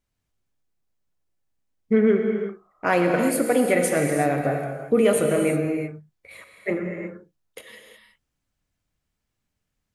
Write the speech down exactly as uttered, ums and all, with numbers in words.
Ujú. Ay, me parece súper interesante, la verdad. Curioso también. Bueno.